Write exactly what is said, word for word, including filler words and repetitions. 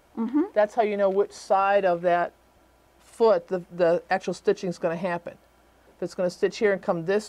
Mm-hmm. That's how you know which side of that foot the, the actual stitching is going to happen. If it's going to stitch here and come this